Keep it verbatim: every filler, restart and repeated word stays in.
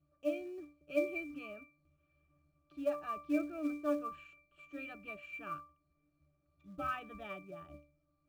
in in his game, Kyo, uh, Kyoko and Masako sh- straight up get shot by the bad guy.